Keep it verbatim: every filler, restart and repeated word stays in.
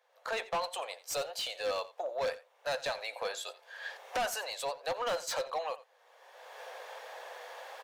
可以帮助你整体的部位那降低亏损。但是你说能不能成功的